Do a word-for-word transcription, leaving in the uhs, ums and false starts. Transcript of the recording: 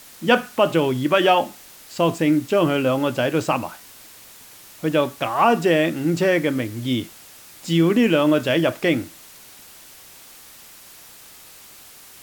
一不做二不休，索性將佢兩個仔都殺埋。佢就假借五車嘅名義召呢兩個仔入京。